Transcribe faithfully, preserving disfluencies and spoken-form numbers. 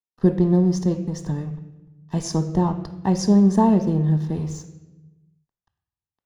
Could be no mistake this time. I saw doubt, I saw anxiety in her face.